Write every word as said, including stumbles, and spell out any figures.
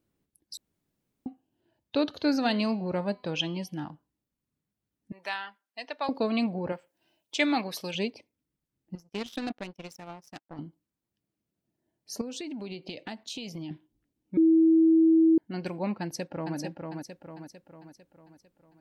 Тот, кто звонил, Гурова тоже не знал. «Да, это полковник Гуров. Чем могу служить?» Сдержанно поинтересовался он. «Служить будете отчизне». На другом конце провода.